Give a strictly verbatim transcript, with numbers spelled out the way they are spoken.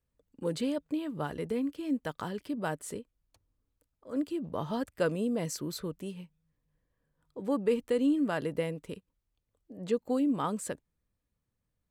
مجھے اپنے والدین کے انتقال کے بعد سے ان کی بہت کمی محسوس ہوتی ہے۔ وہ بہترین والدین تھے جو کوئی مانگ سکتا۔